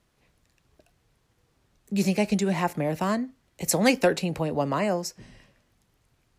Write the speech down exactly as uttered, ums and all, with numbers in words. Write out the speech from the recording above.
You think I can do a half marathon? It's only thirteen point one miles.